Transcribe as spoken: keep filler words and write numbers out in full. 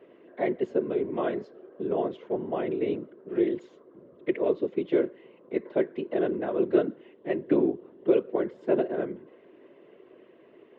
anti-submarine mines launched from mine-laying drills. It also featured a thirty millimeter naval gun and two twelve point seven millimeter